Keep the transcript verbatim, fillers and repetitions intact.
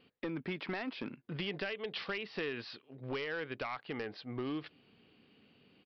in the Peach Mansion. The indictment traces where the documents moved